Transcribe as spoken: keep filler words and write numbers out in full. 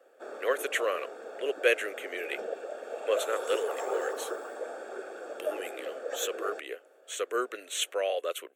North of Toronto, little bedroom community. Well, it's not little anymore, it's booming, you know, suburbia. Suburban sprawl, that's what